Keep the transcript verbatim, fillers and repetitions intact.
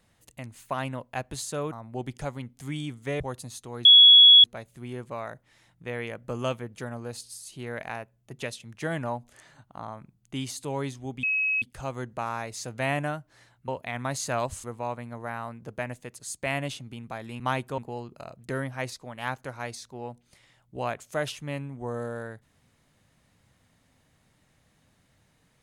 and final episode. Um, we'll be covering three very important stories by three of our very uh, beloved journalists here at the Jetstream Journal. Um, these stories will be covered by Savannah and myself, revolving around the benefits of Spanish and being bilingual, Michael, uh, during high school and after high school, what freshmen were